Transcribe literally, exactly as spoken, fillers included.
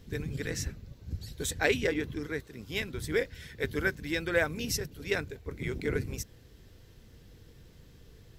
usted no ingresa. Entonces ahí ya yo estoy restringiendo, ¿sí ve? Estoy restringiéndole a mis estudiantes porque yo quiero es mis